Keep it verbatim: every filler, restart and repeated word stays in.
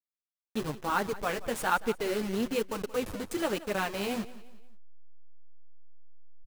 இவன் பாதி பழத்தை சாப்பிட்டு மீதியை கொண்டு போய் ஃப்ரிட்ஜ்ல வைக்கிறானே.